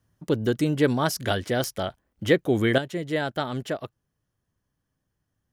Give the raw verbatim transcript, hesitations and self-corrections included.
पद्दतीन जें मास्क घालचें आसता, जें कोविडाचें जें आतां आमच्या